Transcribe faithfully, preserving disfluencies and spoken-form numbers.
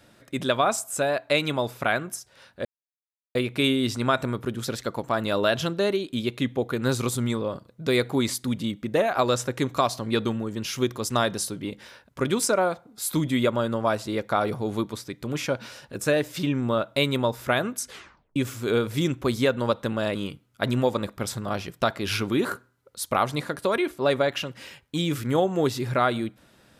І для вас це Animal Friends, який зніматиме продюсерська компанія Legendary, і який поки не зрозуміло, до якої студії піде, але з таким кастом, я думаю, він швидко знайде собі продюсера, студію, я маю на увазі, яка його випустить, тому що це фільм Animal Friends, і він поєднуватиме анімованих персонажів, так і живих, справжніх акторів, лайв-екшн, і в ньому зіграють